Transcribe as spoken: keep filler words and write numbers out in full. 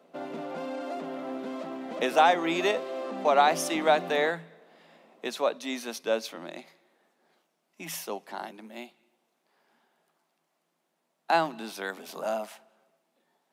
As I read it, what I see right there is what Jesus does for me. He's so kind to me. I don't deserve his love.